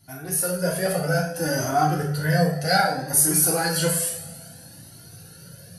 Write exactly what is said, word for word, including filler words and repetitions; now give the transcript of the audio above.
انا لسه ببدأ فيها، فبدأت العاب الكترونية وبتاع، بس لسه بقى عايز اشوف